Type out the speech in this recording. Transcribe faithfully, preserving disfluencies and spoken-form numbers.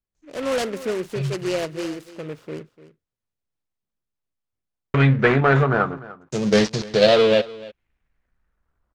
Eu não lembro se eu, se eu cheguei a ver isso quando eu fui. Também bem mais ou menos. Sendo bem sincero, é